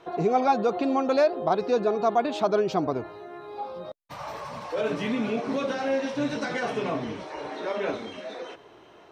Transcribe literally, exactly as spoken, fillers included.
হিঙ্গলগঞ্জ দক্ষিণ মণ্ডলের ভারতীয় জনতা পার্টির সাধারণ সম্পাদক। যিনি মুখ্য যারা রেজিস্টার হয়েছে তাকে আসতে না